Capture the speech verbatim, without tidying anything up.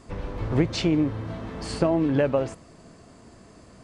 reaching some levels